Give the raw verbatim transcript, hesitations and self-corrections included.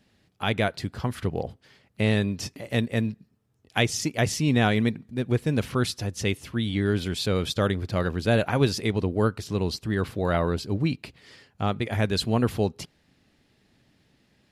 I got too comfortable. And and and I see I see now, I mean, within the first, I'd say, three years or so of starting Photographer's Edit, I was able to work as little as three or four hours a week. Uh, I had this wonderful team